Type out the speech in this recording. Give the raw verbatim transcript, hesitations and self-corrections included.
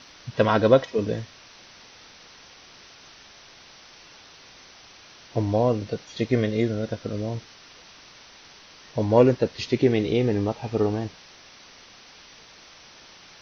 انت ما عجبكش ولا ايه؟ امال انت بتشتكي من ايه من المتحف الروماني؟ امال انت بتشتكي من ايه من المتحف الروماني؟